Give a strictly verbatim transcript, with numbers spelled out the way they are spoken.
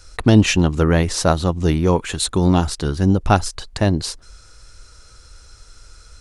mention of the race as of the Yorkshire Schoolmasters in the past tense.